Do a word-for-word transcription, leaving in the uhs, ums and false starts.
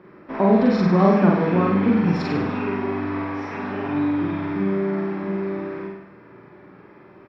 Oldest world number one in history.